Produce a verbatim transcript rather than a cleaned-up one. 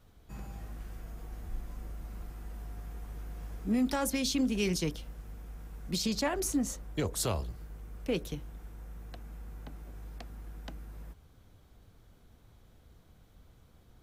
Mümtaz Bey şimdi gelecek. Bir şey içer misiniz? Yok, sağ olun. Peki.